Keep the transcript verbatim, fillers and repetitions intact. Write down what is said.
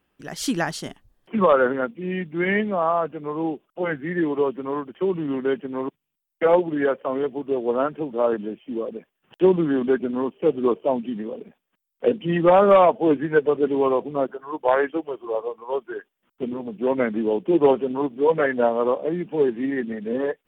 လားရှိလားရှင်ရှိပါတယ်ခင်ဗျပြည်တွင်းကကျွန်တော်တို့ဖွဲ့စည်းတွေကိုတော့ကျွန်တော်တို့တချို့လူတွေလည်းကျွန်တော်တို့ကြောက်ပြီးရဆောင်ရွက်ဖို့အတွက်ဝန်ထမ်းထုတ်ထားတယ်လည်းရှိပါတယ်တချို့လူတွေလည်းကျွန်တော်တို့ဆက်ပြီးတော့စောင့်ကြည့်နေပါတယ်အပြည်သားကဖွဲ့စည်းတဲ့ပတ်သက်လို့ကတော့ခုနကကျွန်တော်တို့ဘာတွေလုပ်မယ်ဆိုတာတော့တော့ကျွန်တော်မပြောနိုင်သေးပါဘူးတိုးတော့ကျွန်တော်တို့ပြောနိုင်တာကတော့အဲ့ဒီဖွဲ့စည်းနေနဲ့